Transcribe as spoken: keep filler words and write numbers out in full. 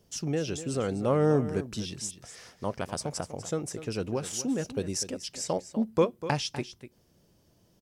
Soumet, je suis un humble pigiste. Donc, la façon que ça fonctionne, c'est que je dois soumettre des sketchs qui sont ou pas achetés.